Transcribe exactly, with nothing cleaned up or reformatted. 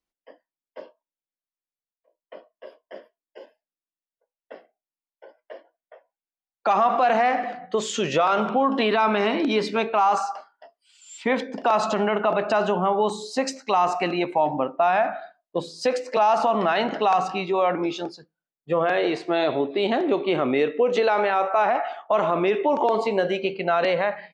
कहां पर है? तो सुजानपुर टीरा में है। ये इसमें क्लास फिफ्थ का स्टैंडर्ड का बच्चा जो है वो सिक्स्थ क्लास के लिए फॉर्म भरता है। तो सिक्स्थ क्लास और नाइन्थ क्लास की जो एडमिशन जो है इसमें होती हैं, जो कि हमीरपुर जिला में आता है। और हमीरपुर कौन सी नदी के किनारे है?